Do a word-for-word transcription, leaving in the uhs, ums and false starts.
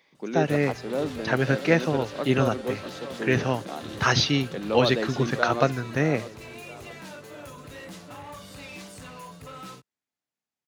딸을 잠에서 깨서 일어났대. 그래서 다시 어제 그곳에 가봤는데